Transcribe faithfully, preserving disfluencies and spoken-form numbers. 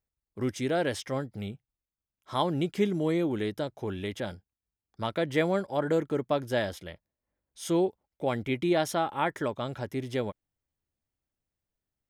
Ruchira restaurant न्ही? हांव निखिल मोये उलयतां खोर्लेच्यान. म्हाका जेवण ऑर्डर करपाक जाय आसलें. सो, क्वॉन्टिटी आसा आठ लोकां खातीर जेवण.